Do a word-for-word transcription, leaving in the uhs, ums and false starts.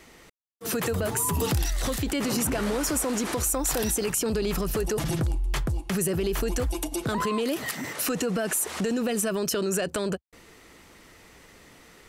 Photobox. Profitez de jusqu'à moins soixante-dix pour cent sur une sélection de livres photos. Vous avez les photos? Imprimez-les. Photobox, de nouvelles aventures nous attendent.